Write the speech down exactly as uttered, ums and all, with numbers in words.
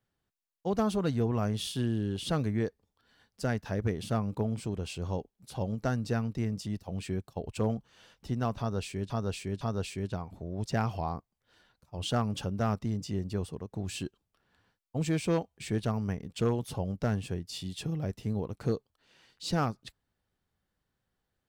欧大寿的由来是上个月在台北上公诉的时候，从淡江电机同学口中听到他的学他的学他的学长胡家华考上成大电机研究所的故事。同学说，学长每周从淡水骑车来听我的课，下